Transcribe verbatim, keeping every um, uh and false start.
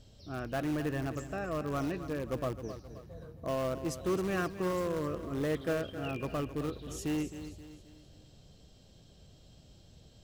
दारिंगबाड़ी रहना पड़ता है और वन है गोपालपुर। और इस टूर में आपको लेक गोपालपुर सी